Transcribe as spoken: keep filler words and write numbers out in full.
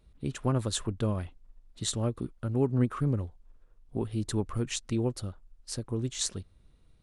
Each one of us would die, just like an ordinary criminal, were he to approach the altar sacrilegiously.